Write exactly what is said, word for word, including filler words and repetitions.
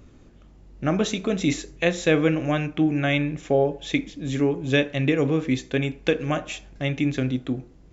Number sequence IS S seven one two nine four six Zero Z and Date of birth IS twenty Third March nineteen seventy two